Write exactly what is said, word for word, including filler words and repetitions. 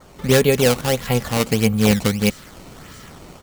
เดี๋ยวเดี๋ยวเดี๋ยวใครใครใครใจเย็นเย็นใจเย็น